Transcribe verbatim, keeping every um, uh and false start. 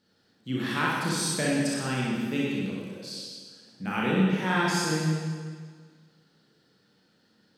You have to spend time thinking of this, not in passing,